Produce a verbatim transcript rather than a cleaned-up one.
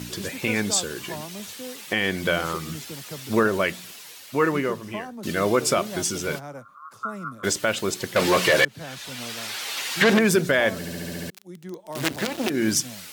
to the hand surgeon. And um, we're like, where do we go from here? You know, what's up? This is a, a specialist to come look at it. Good news and bad news. The good news